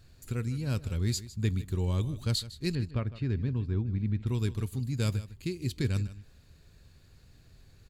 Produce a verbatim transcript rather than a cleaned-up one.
Traría a través de microagujas en el parche de menos de un milímetro de profundidad que esperan